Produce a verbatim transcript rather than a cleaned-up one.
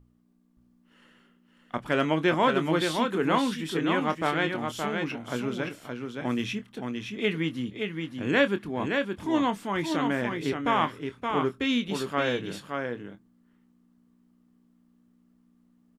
Après la mort d'Hérode, voici que l'ange du Seigneur apparaît en songe à Joseph, à Joseph en Égypte, en Égypte, et lui dit, et lui dit, lève-toi, lève prends l'enfant et sa mère, et pars pour le pays d'Israël.